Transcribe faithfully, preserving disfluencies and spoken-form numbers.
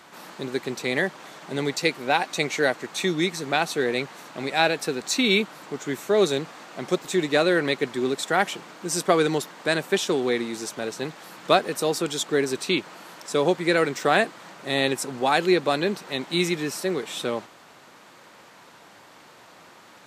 into the container, and then we take that tincture after two weeks of macerating and we add it to the tea, which we've frozen, and put the two together and make a dual extraction. This is probably the most beneficial way to use this medicine, but it's also just great as a tea. So I hope you get out and try it, and it's widely abundant and easy to distinguish. So